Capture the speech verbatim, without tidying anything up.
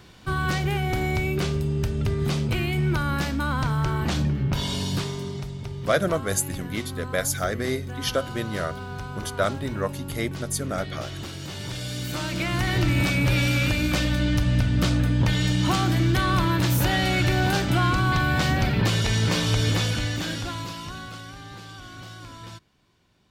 Weiter nordwestlich umgeht der Bass Highway die Stadt Wynyard und dann den Rocky Cape Nationalpark.